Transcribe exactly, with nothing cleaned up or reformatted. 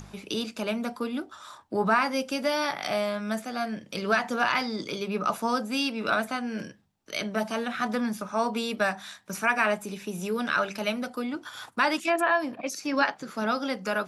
في ايه الكلام ده كله. وبعد كده آه، مثلا الوقت بقى اللي بيبقى فاضي بيبقى مثلا بكلم حد من صحابي، ب- بتفرج على تلفزيون او الكلام ده كله. بعد كده بقى مبيبقاش في وقت فراغ للدرجة